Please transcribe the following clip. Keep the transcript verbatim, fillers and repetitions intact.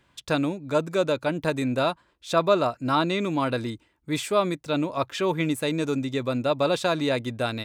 ಷ್ಠನು ಗದ್ಗದ ಕಂಠದಿಂದ ಶಬಲ ನಾನೇನು ಮಾಡಲಿ ವಿಶ್ವಾಮಿತ್ರನು ಅಕ್ಷೋಹಿಣಿ ಸೈನ್ಯದೊಂದಿಗೆ ಬಂದ ಬಲಶಾಲಿಯಾಗಿದ್ದಾನೆ.